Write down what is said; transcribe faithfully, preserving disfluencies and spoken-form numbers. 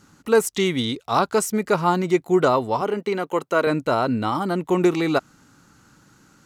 Plus TV ಆಕಸ್ಮಿಕ ಹಾನಿಗೆ ಕೂಡ ವಾರಂಟಿನ ಕೊಡ್ತಾರೆ ಅಂತ ನಾನ್ ಅನ್ಕೊಂಡಿರ್ಲಿಲ್ಲ.